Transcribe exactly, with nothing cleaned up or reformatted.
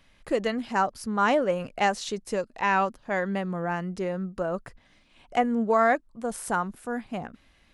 couldn't help smiling as she took out her memorandum book and worked the sum for him.